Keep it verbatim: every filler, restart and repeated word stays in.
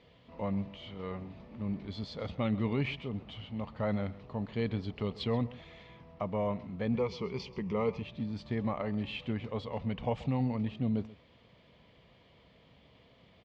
Und äh, nun ist es erstmal ein Gerücht und noch keine konkrete Situation. Aber wenn das so ist, begleite ich dieses Thema eigentlich durchaus auch mit Hoffnung und nicht nur mit